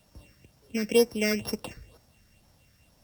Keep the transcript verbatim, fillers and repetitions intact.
смотреть лялькет